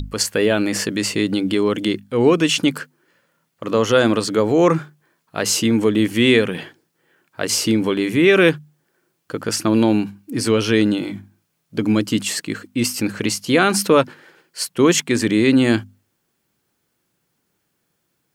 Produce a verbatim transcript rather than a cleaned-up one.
постоянный собеседник Георгий Лодочник. Продолжаем разговор о символе веры. О символе веры, как основном изложении догматических истин христианства с точки зрения